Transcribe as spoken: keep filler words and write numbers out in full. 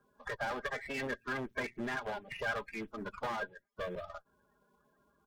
I was actually in this room facing that wall, and the shadow came from the closet. So, uh,